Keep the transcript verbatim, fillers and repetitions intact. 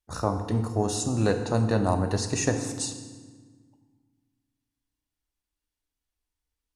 prangt in großen Lettern der Name des Geschäfts.